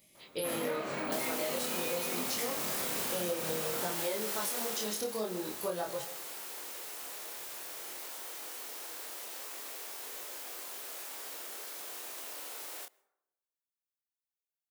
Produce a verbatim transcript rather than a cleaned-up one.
Eh, las Baleares, como ya he dicho, eh, también pasa mucho esto con, con la postura.